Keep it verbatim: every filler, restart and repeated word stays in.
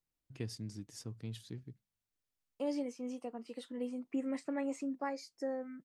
Que é sinusite, isso é o que é em específico? Imagina, sinusite é quando ficas com o nariz entupido, mas também assim debaixo de,